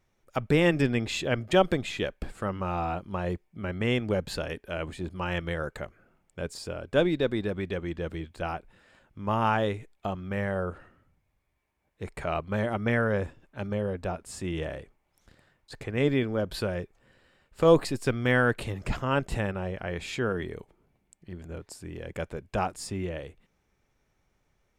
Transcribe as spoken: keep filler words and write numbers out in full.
abandoning, sh I'm jumping ship from uh, my my main website, uh, which is My America. That's uh, w w w dot my america dot c a. It's a Canadian website, folks. It's American content, I, I assure you, even though it's the I uh, got the .ca.